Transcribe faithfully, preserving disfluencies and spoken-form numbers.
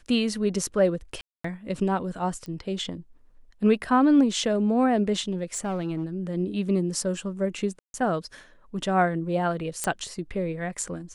These we display with care, if not with ostentation, and we commonly show more ambition of excelling in them than even in the social virtues themselves, which are in reality of such superior excellence.